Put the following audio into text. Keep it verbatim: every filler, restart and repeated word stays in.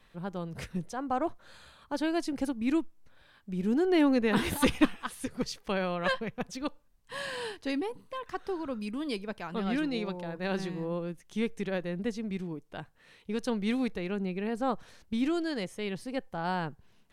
하던 그 짬바로 아 저희가 지금 계속 미루 미루는 내용에 대한 에세이를 쓰고 싶어요 라고 해가지고 저희 맨날 카톡으로 미루는 얘기밖에 안 해가지고 어, 미루는 얘기밖에 안 해가지고 네. 기획 드려야 되는데 지금 미루고 있다 이것저것 미루고 있다 이런 얘기를 해서 미루는 에세이를 쓰겠다